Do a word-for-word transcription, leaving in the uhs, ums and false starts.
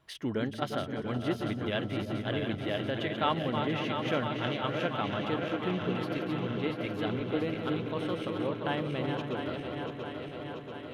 Student आसा, म्हणजेच विद्यार्थी आनी विद्यार्थ्याचें काम म्हणजे शिक्षण आनी आमच्या कामाचेर कठीण परिस्थिती म्हणजे एग्जामी कडेन आमी कसो सगळो टायम मॅनेज करतात.